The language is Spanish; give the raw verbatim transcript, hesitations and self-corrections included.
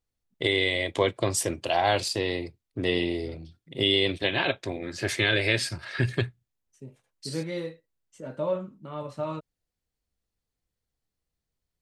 eh, poder concentrarse, de y entrenar, pues al final es eso. Sí. Yo creo que sí, a todos nos ha pasado